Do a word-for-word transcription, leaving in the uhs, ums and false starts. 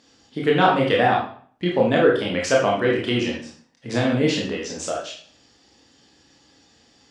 He could not make it out. People never came except on great occasions, examination days and such.